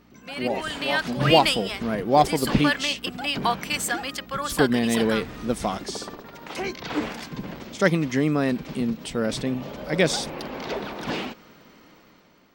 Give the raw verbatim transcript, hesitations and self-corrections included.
मेरे कोल नया कोई नहीं है. Right, Waffle the peach. Squidman eight oh eight, the fox. Striking to Dreamland, interesting. I guess